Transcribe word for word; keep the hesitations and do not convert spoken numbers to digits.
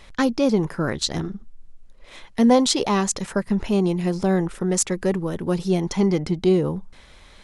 I did encourage him. And then she asked if her companion had learned from Mister Goodwood what he intended to do.